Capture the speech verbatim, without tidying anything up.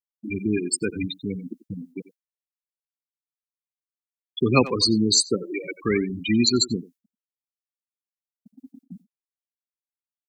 it is that He's doing between them. So help us in this study, I pray in Jesus' name.